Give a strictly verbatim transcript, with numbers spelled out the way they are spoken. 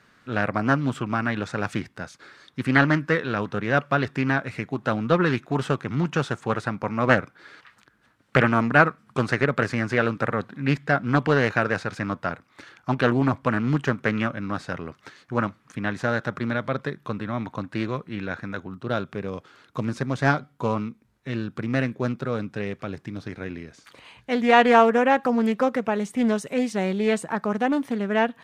la Hermandad Musulmana y los salafistas. Y finalmente, la autoridad palestina ejecuta un doble discurso que muchos se esfuerzan por no ver. Pero nombrar consejero presidencial a un terrorista no puede dejar de hacerse notar, aunque algunos ponen mucho empeño en no hacerlo. Y bueno, finalizada esta primera parte, continuamos contigo y la agenda cultural, pero comencemos ya con el primer encuentro entre palestinos e israelíes. El diario Aurora comunicó que palestinos e israelíes acordaron celebrar